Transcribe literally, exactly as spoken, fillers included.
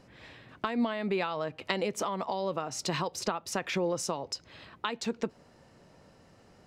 I'm Mayim Bialik, and it's on all of us to help stop sexual assault. I took the